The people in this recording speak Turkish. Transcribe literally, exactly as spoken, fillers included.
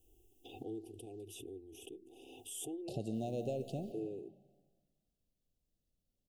Onu kurtarmak için ölmüştü. Sonra kadınlar ederken e,